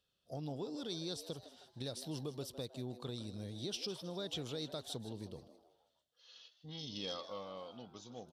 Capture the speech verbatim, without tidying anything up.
Оновили реєстр для Служби безпеки України. Є щось нове, чи вже і так все було відомо? Ні, є. Ну, безумовно.